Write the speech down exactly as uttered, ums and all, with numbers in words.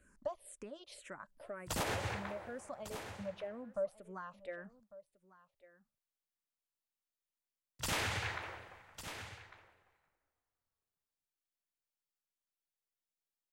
That's stage struck, cried Joe, and the rehearsal ended in a general burst of laughter.